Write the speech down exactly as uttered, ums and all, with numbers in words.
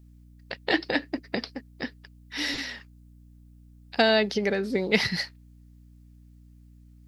Ai, que gracinha.